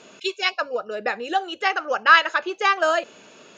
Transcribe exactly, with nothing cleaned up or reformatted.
พี่แจ้งตำรวจเลยแบบนี้เรื่องนี้แจ้งตำรวจได้นะคะพี่แจ้งเลย